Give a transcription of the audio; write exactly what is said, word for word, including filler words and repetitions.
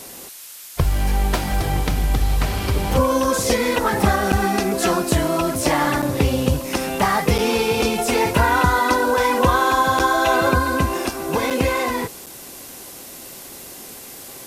不是欢腾，救主降临，大地皆他为王，唯愿。